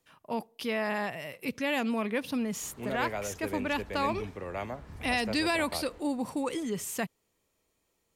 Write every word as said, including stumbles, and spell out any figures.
Och eh, ytterligare en målgrupp som ni strax ska få berätta om. Eh, du är också O H I